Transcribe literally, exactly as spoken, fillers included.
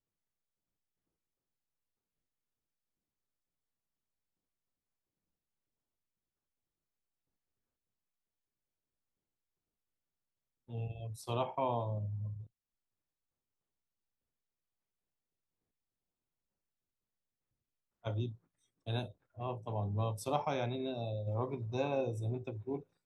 آه، بصراحة حبيبي. أنا آه طبعا، ما بصراحة يعني أنا الراجل ده زي ما أنت بتقول،